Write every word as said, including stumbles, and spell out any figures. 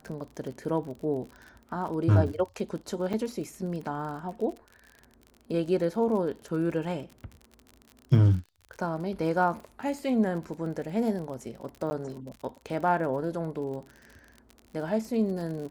같은 것들을 들어보고 아 우리가 음. 이렇게 구축을 해줄 수 있습니다 하고 얘기를 서로 조율을 해. 음. 그 다음에 내가 할 수 있는 부분들을 해내는 거지. 어떤 뭐 어, 개발을 어느 정도 내가 할 수 있는